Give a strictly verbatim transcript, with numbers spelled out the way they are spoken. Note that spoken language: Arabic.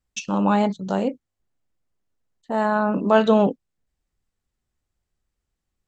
مش نوع معين في الدايت. فبرضو